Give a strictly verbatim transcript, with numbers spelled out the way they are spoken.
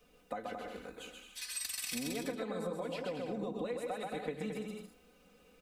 Так же, как и дальше. Некоторым разработчикам в Google Play стали приходить